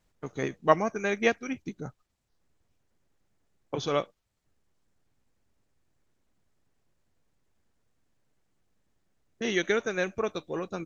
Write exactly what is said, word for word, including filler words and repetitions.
Ok, ¿vamos a tener guía turística? ¿O solo? Sí, yo quiero tener protocolo también